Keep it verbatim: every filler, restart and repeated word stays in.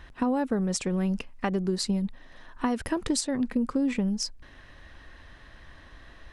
However, Mister Link, added Lucian, I have come to certain conclusions.